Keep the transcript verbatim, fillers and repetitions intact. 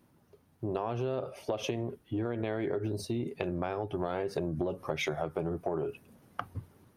Nausea, flushing, urinary urgency, and mild rise in blood pressure have been reported.